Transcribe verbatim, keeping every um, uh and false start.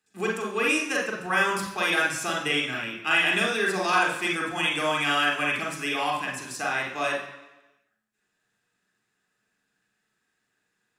with the way that the Browns played on Sunday night, I, I know there's a lot of finger pointing going on when it comes to the offensive side, but